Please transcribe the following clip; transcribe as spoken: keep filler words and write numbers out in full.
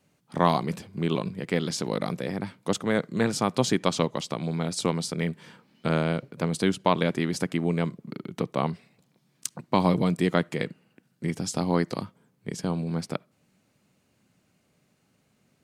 raamit, milloin ja kelle se voidaan tehdä. Koska me, meillä saa tosi tasokasta mun mielestä Suomessa niin öö, tämmöistä just palliatiivista kivun ja tota, pahoinvointia ja kaikkea niitä sitä hoitoa. Niin se on mun mielestä